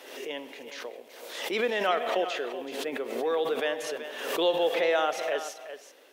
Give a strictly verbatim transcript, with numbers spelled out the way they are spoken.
in control. Even in our culture, when we think of world events and global chaos as, as